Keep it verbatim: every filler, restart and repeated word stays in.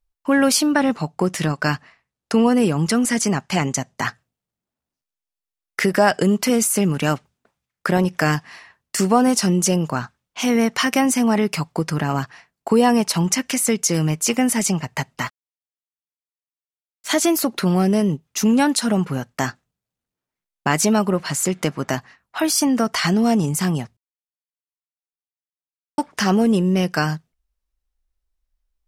홀로 신발을 벗고 들어가 동원의 영정사진 앞에 앉았다. 그가 은퇴했을 무렵, 그러니까 두 번의 전쟁과 해외 파견 생활을 겪고 돌아와 고향에 정착했을 즈음에 찍은 사진 같았다. 사진 속 동원은 중년처럼 보였다. 마지막으로 봤을 때보다 훨씬 더 단호한 인상이었다. 턱 담은 인매가